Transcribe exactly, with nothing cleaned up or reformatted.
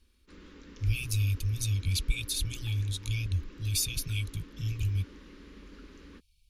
Vajadzētu mazākais piecus miljonus gadu, lai sasniegtu Andromedu.